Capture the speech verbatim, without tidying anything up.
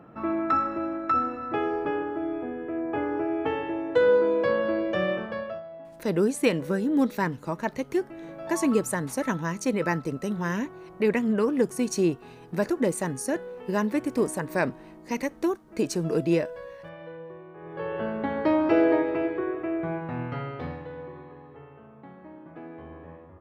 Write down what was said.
Phải đối diện với muôn vàn khó khăn thách thức, các doanh nghiệp sản xuất hàng hóa trên địa bàn tỉnh Thanh Hóa đều đang nỗ lực duy trì và thúc đẩy sản xuất gắn với tiêu thụ sản phẩm, khai thác tốt thị trường nội địa.